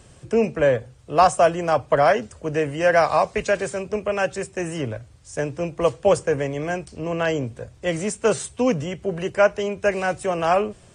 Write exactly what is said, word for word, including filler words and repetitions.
întâmple la Salina Pride cu devierea apei, ceea ce se întâmplă în aceste zile. Se întâmplă post-eveniment, nu înainte. Există studii publicate internațional